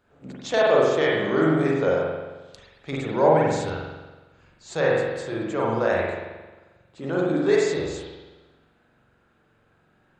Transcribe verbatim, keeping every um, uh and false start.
The chap I was sharing a room with, uh, Peter Robinson, said to John Legg, "Do you know who this is?"